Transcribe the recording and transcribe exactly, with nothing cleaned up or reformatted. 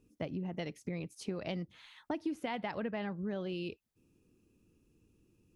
that you had that experience too. And like you said, that would have been a really